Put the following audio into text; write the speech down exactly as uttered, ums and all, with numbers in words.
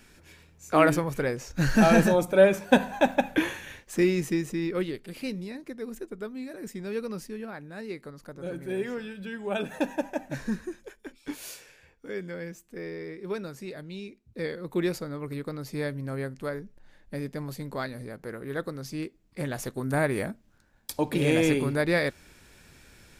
Sí. Ahora somos tres. Ahora somos tres. Sí, sí, sí. Oye, qué genial que te guste Tatami Galaxy. No había conocido yo a nadie que conozca Tatami Galaxy. Te digo, yo, yo igual. Bueno, este... Bueno, sí, a mí... Eh, curioso, ¿no? Porque yo conocí a mi novia actual. Ya tenemos cinco años ya, pero yo la conocí en la secundaria. Ok. Y en la secundaria...